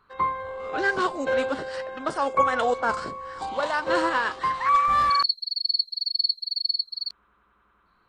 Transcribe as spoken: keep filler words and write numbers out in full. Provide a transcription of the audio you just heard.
Wala nga akong liba. Mas ako kumain ng utak. Wala nga.